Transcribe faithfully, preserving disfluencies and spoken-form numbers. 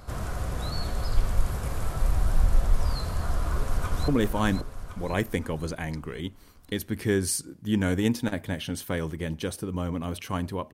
Normally, if I'm what I think of as angry, it's because, you know, the internet connection has failed again just at the moment I was trying to upload